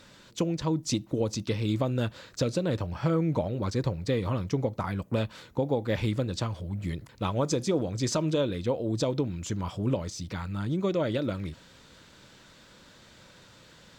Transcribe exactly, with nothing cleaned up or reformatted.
中秋節過節嘅氣氛咧，就真係同香港或者同即係可能中國大陸咧嗰個嘅氣氛就差好遠。嗱，我就知道黃哲森即係嚟咗澳洲都唔算話好耐時間啦，應該都係一兩年。